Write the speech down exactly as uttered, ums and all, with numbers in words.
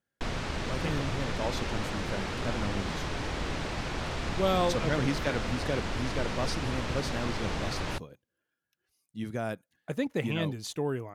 Well, I think the panic also comes from the fact that Kevin Owens. Well, so apparently okay. he's got a he's got a he's got a busted hand. Plus now he's got a busted foot. You've got. I think the hand know, is storyline.